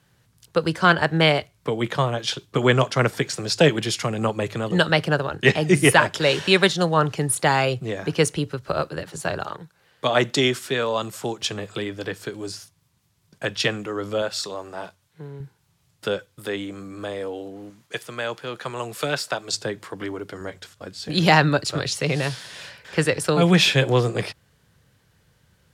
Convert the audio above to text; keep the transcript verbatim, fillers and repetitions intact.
But we can't admit. But we can't actually, but we're not trying to fix the mistake. We're just trying to not make another not one. Not make another one. Yeah. Exactly. Yeah. The original one can stay yeah. because people have put up with it for so long. But I do feel, unfortunately, that if it was a gender reversal on that, mm. that the male, if the male pill had come along first, that mistake probably would have been rectified sooner. Yeah, much, but, much sooner. Because it's all... I wish it wasn't the case.